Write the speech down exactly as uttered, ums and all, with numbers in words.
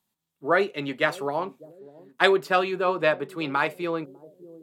right and you guess wrong. I would tell you, though, that between my feeling